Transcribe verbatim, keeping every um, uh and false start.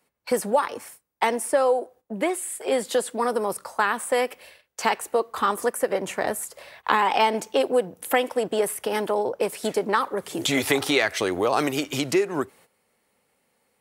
his wife. And so this is just one of the most classic textbook conflicts of interest, uh, and it would frankly be a scandal if he did not recuse. Do you think he actually will? I mean, he, he did recuse.